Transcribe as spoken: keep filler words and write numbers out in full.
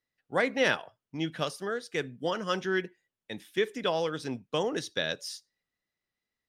Right now, new customers get one hundred fifty dollars in bonus bets